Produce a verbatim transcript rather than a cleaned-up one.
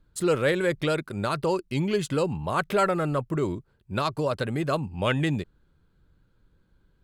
అసలు railway clerk నాతో ఇంగ్లీష్లో మాట్లాడనన్నప్పుడు నాకు అతడి మీద మండింది.